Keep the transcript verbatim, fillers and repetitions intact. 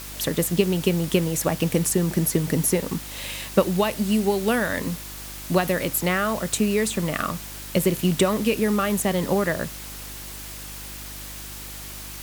or just give me, give me, give me so I can consume, consume, consume. But what you will learn, whether it's now or two years from now, is that if you don't get your mindset in order,